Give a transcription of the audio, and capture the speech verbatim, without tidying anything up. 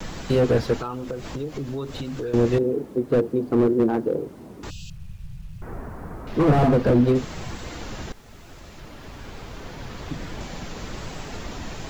ये कैसे काम करती है, तो वो चीज़ जो है मुझे एग्जैक्टली समझ में आ जाए। तो आप बताइए।